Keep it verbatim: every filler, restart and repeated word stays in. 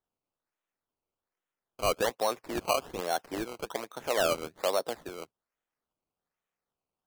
Não, tem um ponto que fala assim, aqui não tem como cancelar, só vai pra cima.